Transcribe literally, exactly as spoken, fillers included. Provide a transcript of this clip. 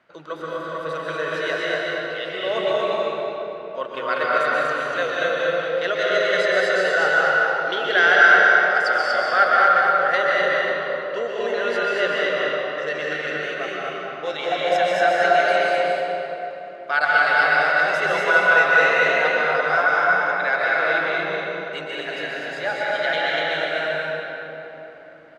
Un profesor que le decía, es lógico, porque va a reemplazar ese empleo. ¿Qué es lo que tiene que hacer la sociedad? Migrar hacia esa parte. Por ejemplo, tú, como ingeniero de sistema, desde mi perspectiva, podrías especializarte en eso para generar, es decir, no para aprender a programar o crear algoritmos de inteligencia artificial. Y ya hay